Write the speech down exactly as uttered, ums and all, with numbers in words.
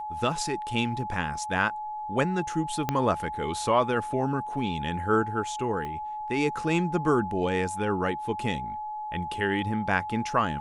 Thus it came to pass that, when the troops of Malefico saw their former queen and heard her story, they acclaimed the bird boy as their rightful king, and carried him back in triumph